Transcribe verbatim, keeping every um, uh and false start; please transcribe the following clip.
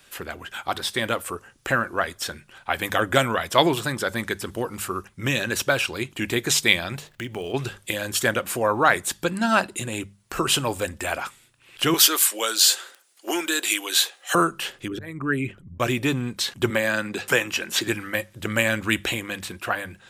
for that. We ought to stand up for parent rights, and I think our gun rights, all those things. I think it's important for men especially to take a stand, be bold, and stand up for our rights, but not in a personal vendetta. Joseph was wounded, he was hurt, he was angry, but he didn't demand vengeance. He didn't ma- demand repayment and try and